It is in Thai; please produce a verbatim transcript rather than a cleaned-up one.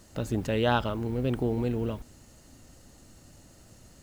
ตัดสินใจยากอะมึงไม่เป็นกูไม่รู้หรอก